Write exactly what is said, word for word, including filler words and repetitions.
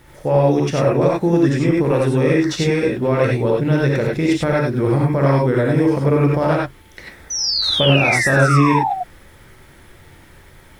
خواو چارواکو د جمعې په ورځ ویل چې دواړه هیوادونه د کړکېچ په اړه د دوهم پړاو بیړنیو خبرو لپاره خپل استازي